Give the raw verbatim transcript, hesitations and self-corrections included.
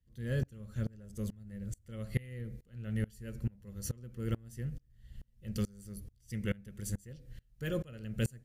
oportunidad de trabajar de las dos maneras. Trabajé en la universidad como profesor de programación, entonces eso es simplemente presencial, pero para la empresa